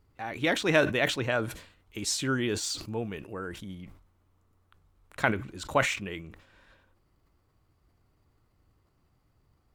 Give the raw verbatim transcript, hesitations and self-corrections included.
he actually had, they actually have a serious moment where he kind of is questioning